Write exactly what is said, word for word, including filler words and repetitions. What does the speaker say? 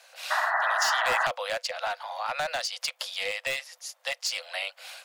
但是饲咧较无遐食力吼，啊，咱若是即期诶咧咧种呢，